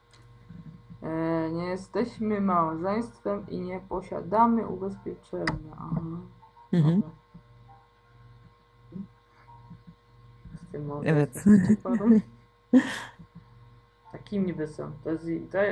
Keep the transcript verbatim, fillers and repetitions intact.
E, nie jesteśmy małżeństwem i nie posiadamy ubezpieczenia. Aha. Mhm. Z tym Evet. Takim niby są. To jest, to jest